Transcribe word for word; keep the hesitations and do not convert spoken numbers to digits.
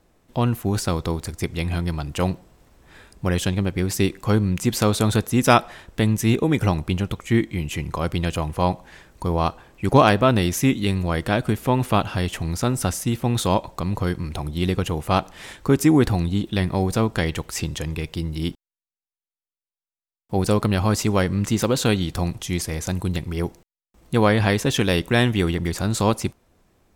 安撫受到直接影響嘅民眾。莫里遜今日表示，佢唔接受上述指責，並指 Omicron 變種毒株完全改變咗狀況。佢話：如果艾巴尼斯認為解決方法係重新實施封鎖，咁佢唔同意呢個做法，佢只會同意令澳洲繼續前進嘅建議。澳洲今日開始為五至十一歲兒童注射新冠疫苗。一位喺西雪梨 Glenville 疫苗診所接